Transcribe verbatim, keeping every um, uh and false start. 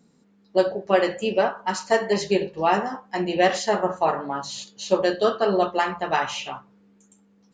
La cooperativa ha estat desvirtuada en diverses reformes, sobretot en la planta baixa.